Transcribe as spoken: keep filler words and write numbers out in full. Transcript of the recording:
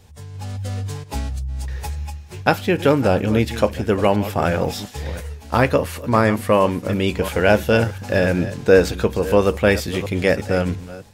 After you've done that, you'll need to copy the ROM files. I got mine from Amiga Forever, and there's a couple of other places you can get them.